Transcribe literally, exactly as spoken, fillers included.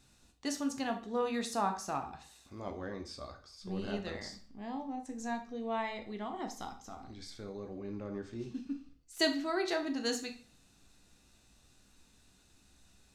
This one's going to blow your socks off. I'm not wearing socks. So Me what either. Happens? Well, that's exactly why we don't have socks on. You just feel a little wind on your feet. So before we jump into this week...